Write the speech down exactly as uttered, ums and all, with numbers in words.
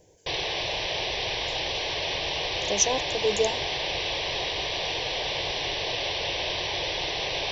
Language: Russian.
прожарка дудя.